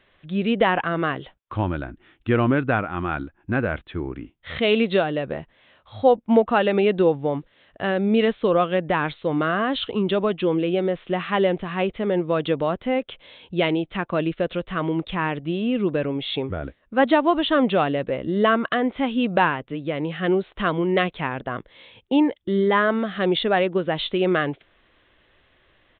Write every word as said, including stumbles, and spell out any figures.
گیری در عمل. کاملا. گرامر در عمل، نه در تئوری. خیلی جالبه. خب مکالمه دوم میره سراغ درس و مشق. اینجا با جمله مثل هل انتهیت من واجباتک، یعنی تکالیفت رو تموم کردی، روبرو میشیم. بله. و جوابش هم جالبه، لم انتهی بعد، یعنی هنوز تموم نکردم. این لم همیشه برای گذشته منفی